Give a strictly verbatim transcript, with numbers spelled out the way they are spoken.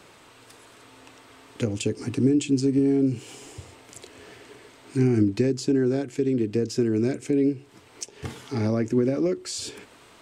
Double check my dimensions again. Now I'm dead center of that fitting to dead center in that fitting. I like the way that looks.